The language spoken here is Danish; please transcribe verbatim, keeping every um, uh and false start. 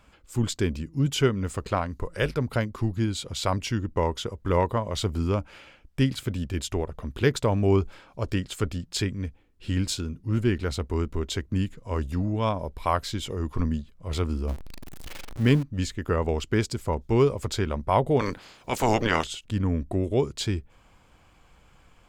fuldstændig udtømmende forklaring på alt omkring cookies og samtykkebokse og blokker osv. Dels fordi det er et stort og komplekst område, og dels fordi tingene hele tiden udvikler sig både på teknik og jura og praksis og økonomi osv. Men vi skal gøre vores bedste for både at fortælle om baggrunden og forhåbentlig også give nogle gode råd til,